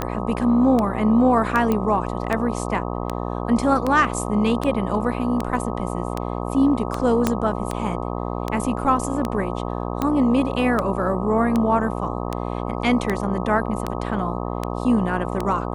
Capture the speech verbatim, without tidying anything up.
have become more and more highly wrought at every step, until at last the naked and overhanging precipices seem to close above his head, as he crosses a bridge hung in mid-air over a roaring waterfall, and enters on the darkness of a tunnel hewn out of the rock.